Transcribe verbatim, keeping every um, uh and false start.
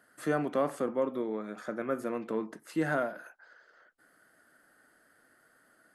فيها متوفر برضو خدمات زي ما انت قلت فيها.